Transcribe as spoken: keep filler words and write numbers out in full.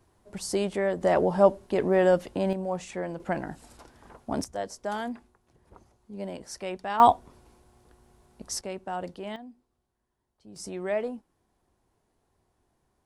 procedure that will help get rid of any moisture in the printer. Once that's done, you're going to escape out, escape out again. T C ready.